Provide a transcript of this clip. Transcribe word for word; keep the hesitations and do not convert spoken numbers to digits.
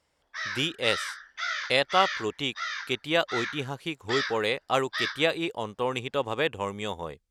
D S: এটা প্ৰতীক কেতিয়া ঐতিহাসিক হৈ পৰে আৰু কেতিয়া ই অন্তৰ্নিহিতভাৱে ধৰ্মীয় হয়?